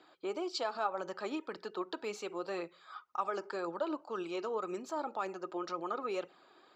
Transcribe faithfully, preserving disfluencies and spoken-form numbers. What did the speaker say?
எதேச்சையாக அவளது கையை பிடித்து தொட்டு பேசிய போது அவளுக்கு உடலுக்குள் ஏதோ ஒரு மின்சாரம் பாய்ந்தது போன்ற உணர்வு ஏற்